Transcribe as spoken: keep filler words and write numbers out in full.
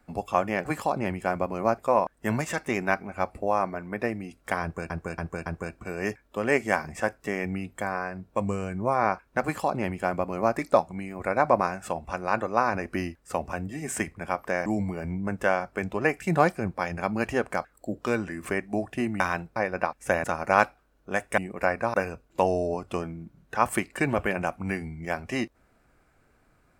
พวกเขาเนี่ยวิเคราะห์เนี่ยมีการประเมินว่าก็ยังไม่ชัดเจนนักนะครับเพราะว่ามันไม่ได้มีการเปิดการเปิดการเปิดการเปิดเผยตัวเลขอย่างชัดเจนมีการประเมินว่านักวิเคราะห์เนี่ยมีการประเมินว่า TikTok มีรายได้ประมาณ สองพัน ล้านดอลลาร์ในปีสองพันยี่สิบนะครับแต่ดูเหมือนมันจะเป็นตัวเลขที่น้อยเกินไปนะครับเมื่อเทียบกับ Google หรือ Facebook ที่มีการไต่ระดับแสนสหรัฐและการมีรายได้เติบโตจนทราฟฟิกขึ้นมาเป็นอันดับหนึ่งอย่างที่